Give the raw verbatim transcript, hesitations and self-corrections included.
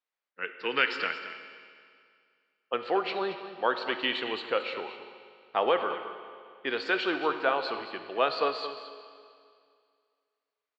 All right, till next time. Unfortunately, Mark's vacation was cut short. However, it essentially worked out so he could bless us